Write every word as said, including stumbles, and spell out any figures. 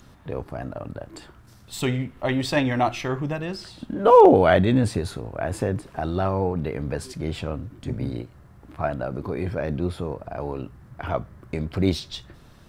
they'll find out that. So you, are you saying you're not sure who that is? No, I didn't say so. I said allow the investigation to be found out, because if I do so, I will have impeached